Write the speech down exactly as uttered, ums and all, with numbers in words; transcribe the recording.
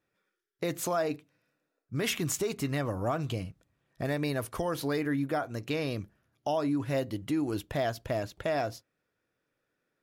It's like Michigan State didn't have a run game. And I mean, of course, later you got in the game, all you had to do was pass, pass, pass.